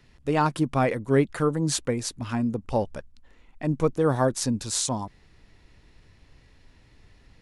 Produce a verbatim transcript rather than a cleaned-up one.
They occupy a great curving space behind the pulpit and put their hearts into song.